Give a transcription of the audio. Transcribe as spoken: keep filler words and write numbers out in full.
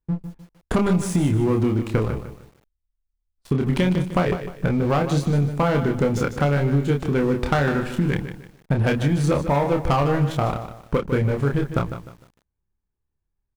Come and see who will do the killing. So they began to fight, and the Raja's men fired their guns at Kara and Guja till they were tired of shooting, and had used up all their powder and shot, but they never hit them.